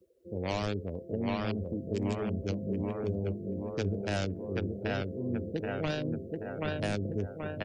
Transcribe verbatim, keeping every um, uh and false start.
The lies are only because it has, because it has, because it has, it has, it has,